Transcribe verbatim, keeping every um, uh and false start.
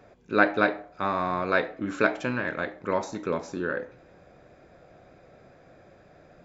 like like uh like reflection right like glossy glossy right